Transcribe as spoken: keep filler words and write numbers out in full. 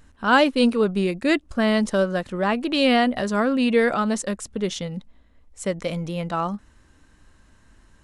I think it would be a good plan to elect Raggedy Ann as our leader on this expedition," said the Indian doll.